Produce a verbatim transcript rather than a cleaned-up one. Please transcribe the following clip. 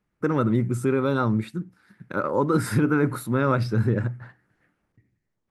Isırmadım. İlk ısırığı ben almıştım. E, O da ısırdı ve kusmaya başladı ya.